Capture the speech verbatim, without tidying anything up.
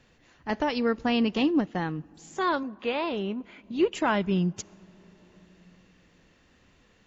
I thought you were playing a game with them. Some game? You try being... T